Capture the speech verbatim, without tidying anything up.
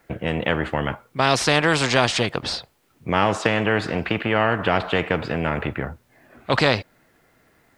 in every format. Miles Sanders or Josh Jacobs? Miles Sanders in P P R, Josh Jacobs in non-P P R. Okay.